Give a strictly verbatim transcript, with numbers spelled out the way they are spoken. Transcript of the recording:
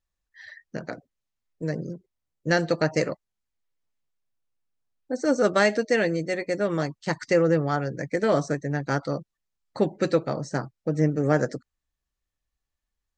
なんか、何なんとかテロ。そうそう、バイトテロに似てるけど、まあ、客テロでもあるんだけど、そうやってなんか、あと、コップとかをさ、こう全部わざと